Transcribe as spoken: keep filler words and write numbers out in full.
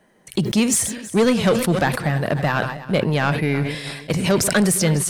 It gives really helpful background about Netanyahu. It helps understand